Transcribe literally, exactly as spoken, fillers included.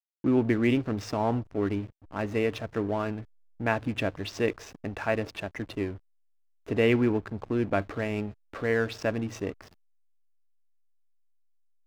We will be reading from Psalm forty, Isaiah chapter one, Matthew chapter six, and Titus chapter two. Today we will conclude by praying Prayer seventy-six.